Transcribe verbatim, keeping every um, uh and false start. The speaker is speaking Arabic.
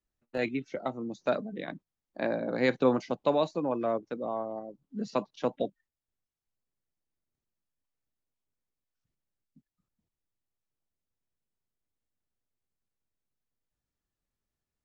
اجيب شقه في المستقبل يعني. آه، هي بتبقى متشطبه اصلا ولا بتبقى لسه بتتشطب؟